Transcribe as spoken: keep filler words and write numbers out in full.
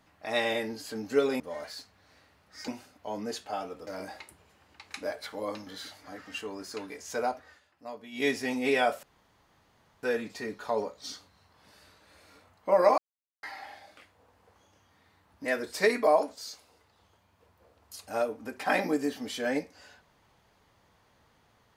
and some drilling advice on this part of the uh, that's why I'm just making sure this all gets set up. And I'll be using E R thirty-two collets. Alright, now the T-bolts uh, that came with this machine